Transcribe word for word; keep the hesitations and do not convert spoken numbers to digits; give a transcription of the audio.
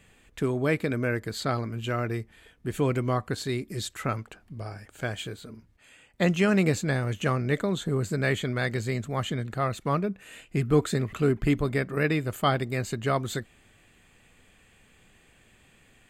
to awaken America's silent majority before democracy is trumped by fascism. And joining us now is John Nichols, who is The Nation magazine's Washington correspondent. His books include People Get Ready, The Fight Against the Jobless